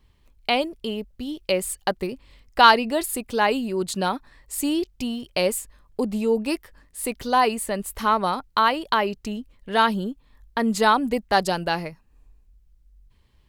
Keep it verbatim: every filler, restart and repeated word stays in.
N A P S ਅਤੇ ਕਾਰੀਗਰ ਸਿਖਲਾਈ ਯੋਜਨਾ ਸੀ ਟੀ ਐੱਸ ਉਦਯੋਗਿਕ ਸਿਖਲਾਈ ਸੰਸਥਾਵਾਂ ਆਈ ਆਈ ਟੀ ਰਾਹੀਂ ਅੰਜਾਮ ਦਿੱਤਾ ਜਾਂਦਾ ਹੈ।